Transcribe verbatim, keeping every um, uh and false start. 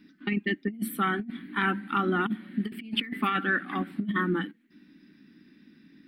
pointed to his son Abd Allah, the future father of Muhammad.